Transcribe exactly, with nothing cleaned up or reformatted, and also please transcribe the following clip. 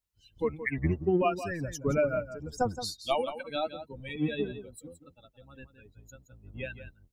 con el grupo base en la escuela de artes. La obra cargada con comedia y diversión trata temas de tradición santanderiana,